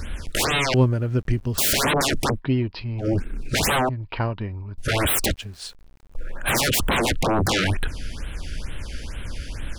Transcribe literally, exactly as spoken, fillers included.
woman of the people's guillotine and counting with the stitches.